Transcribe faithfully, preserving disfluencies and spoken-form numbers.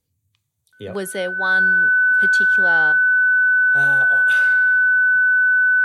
Yep. Was there one particular... Uh,